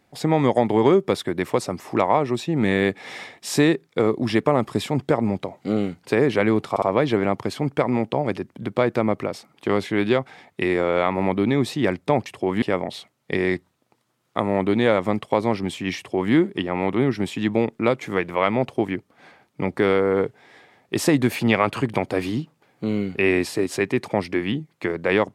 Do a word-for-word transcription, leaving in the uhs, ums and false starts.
forcément me rendre heureux, parce que des fois ça me fout la rage aussi, mais c'est euh, où j'ai pas l'impression de perdre mon temps. Mmh. Tu sais, j'allais au travail, j'avais l'impression de perdre mon temps et de ne pas être à ma place. Tu vois ce que je veux dire ? Et euh, à un moment donné aussi, il y a le temps que tu trouves vieux qui avance. Et à un moment donné, à vingt-trois ans, je me suis dit, je suis trop vieux. Et il y a un moment donné où je me suis dit, bon, là, tu vas être vraiment trop vieux. Donc, euh, essaye de finir un truc dans ta vie. Mmh. Et c'est cette étrange de vie, que d'ailleurs,